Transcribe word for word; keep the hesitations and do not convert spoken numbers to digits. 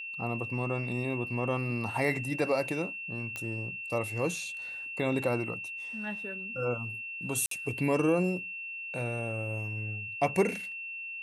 انا بتمرن ايه؟ بتمرن حاجه جديده بقى كده انت تعرفيهاش. ممكن اقول لك عليها دلوقتي. ماشي، قولي. آه بص، بتمرن ابر